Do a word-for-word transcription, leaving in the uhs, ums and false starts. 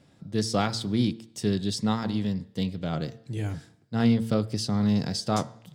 this last week to just not even think about it. Yeah. Not even focus on it. I stopped